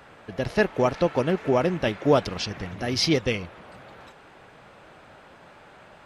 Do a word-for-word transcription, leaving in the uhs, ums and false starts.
el tercer cuarto con el cuarenta y cuatro a setenta y siete.